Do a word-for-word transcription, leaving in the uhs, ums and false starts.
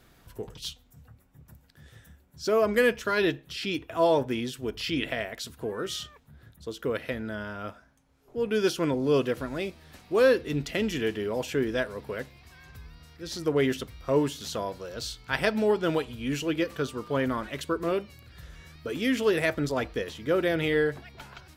of course. So I'm going to try to cheat all of these with cheat hacks, of course. So let's go ahead and uh, we'll do this one a little differently. What it intends you to do, I'll show you that real quick. This is the way you're supposed to solve this. I have more than what you usually get because we're playing on expert mode. But usually it happens like this. You go down here,